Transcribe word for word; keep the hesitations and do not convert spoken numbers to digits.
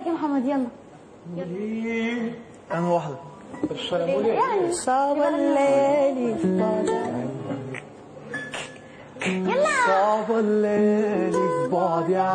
يا محمد يلا يلا انا واحده يعني صعب الليالي يلا صعب الليالي في بعض.